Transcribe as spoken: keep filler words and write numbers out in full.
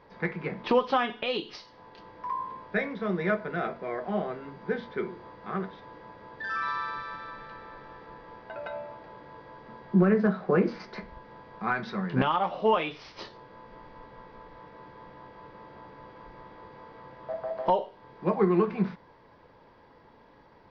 Pick again. Tool time eight. Things on the up and up are on this tool. Honest. What is a hoist? I'm sorry. Not a hoist. Oh. What we were looking for.